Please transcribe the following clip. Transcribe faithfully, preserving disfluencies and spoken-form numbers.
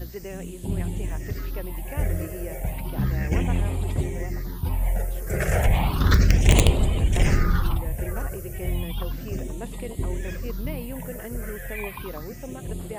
زاد يلزمو يعطيها سيرتيفيكا ميديكال اللي هي على وضعها في المرأة إذا كان توفير مسكن أو توفير ما يمكن أن يتم توفيره ثم